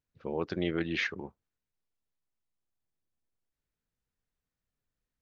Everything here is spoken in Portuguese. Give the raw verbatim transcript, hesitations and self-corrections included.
Foi outro nível de show.